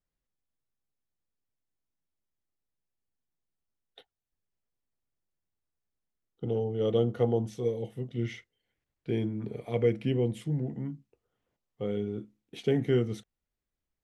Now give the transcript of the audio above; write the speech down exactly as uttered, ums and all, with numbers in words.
Genau, ja, dann kann man es äh, auch wirklich den äh, Arbeitgebern zumuten, weil ich denke, das